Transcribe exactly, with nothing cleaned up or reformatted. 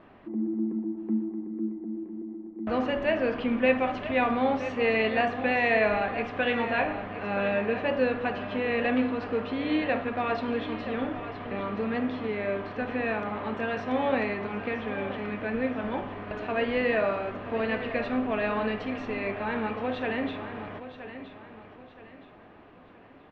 Dans cette thèse, ce qui me plaît particulièrement, c'est l'aspect euh, expérimental, euh, le fait de pratiquer la microscopie, la préparation d'échantillons. C'est un domaine qui est tout à fait euh, intéressant et dans lequel je, je m'épanouis vraiment. Travailler euh, pour une application pour l'aéronautique, c'est quand même un gros challenge.